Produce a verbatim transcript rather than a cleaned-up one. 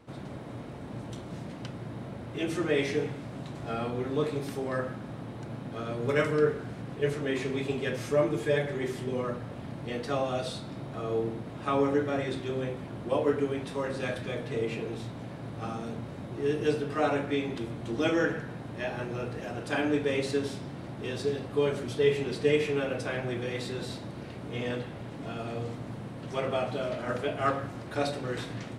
information. Uh, we're looking for uh, whatever information we can get from the factory floor and tell us uh, how everybody is doing, what we're doing towards expectations. Uh, is the product being de delivered on a, on a timely basis? Is it going from station to station on a timely basis? And uh, what about uh, our, our customers